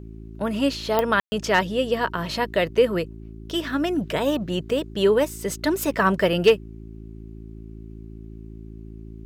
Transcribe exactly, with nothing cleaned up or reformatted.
उन्हें शर्म आनी चाहिए यह आशा करते हुए कि हम इन गए बीते पी ओ एस सिस्टम से काम करेंगे।